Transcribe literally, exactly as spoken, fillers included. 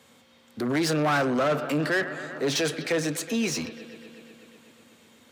The reason why I love Anchor is just because it's easy.